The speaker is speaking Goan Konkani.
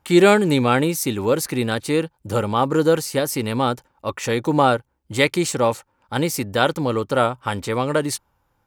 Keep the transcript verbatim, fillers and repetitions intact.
किरण निमाणी सिल्वर स्क्रीनाचेर धर्मा ब्रदर्स ह्या सिनेमांत अक्षय कुमार, जॅकी श्रॉफ आनी सिद्धार्थ मल्होत्रा हांचे वांगडा दिस